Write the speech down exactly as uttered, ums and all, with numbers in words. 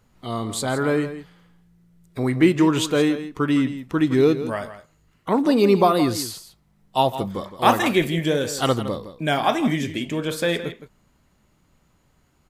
um, Saturday, and we beat Georgia State pretty pretty good. Right. I don't think anybody is off the boat. I like, think if you just out of the boat. No, I think if you just beat Georgia State,